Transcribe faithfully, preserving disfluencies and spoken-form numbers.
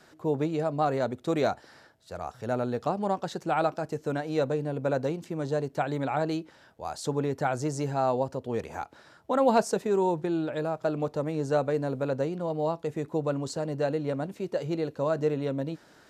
كوبية ماريا فيكتوريا. جرى خلال اللقاء مناقشة العلاقات الثنائية بين البلدين في مجال التعليم العالي وسبل تعزيزها وتطويرها. ونوه السفير بالعلاقة المتميزة بين البلدين ومواقف كوبا المساندة لليمن في تأهيل الكوادر اليمنية